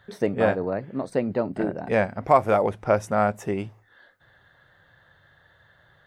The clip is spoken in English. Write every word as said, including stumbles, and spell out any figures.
thing, yeah. by the way. I'm not saying don't do uh, that. Yeah, and part of that was personality.